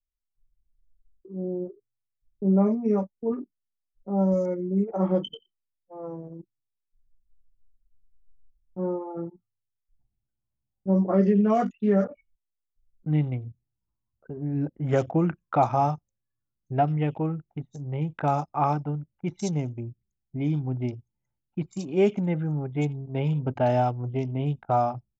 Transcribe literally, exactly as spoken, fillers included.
إمم، لم يقل آآ لي أحد آآ آآ um, I did not hear. नहीं, नहीं। ल यकुल कहा, लम यकुल किस नहीं कहा, अहदुन किसी ने भी, ली मुझे, किसी एक ने भी मुझे नहीं बताया, मुझे नहीं कहा।